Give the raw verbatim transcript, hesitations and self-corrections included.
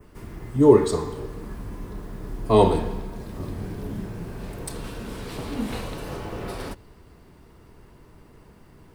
your example. Amen.